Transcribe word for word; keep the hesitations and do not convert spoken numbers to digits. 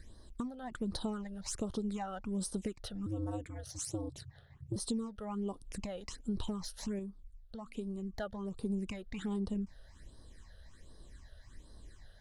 On the night when Tarling of Scotland Yard was the victim of a murderous assault, Mister Milber unlocked the gate and passed through, locking and double-locking the gate behind him.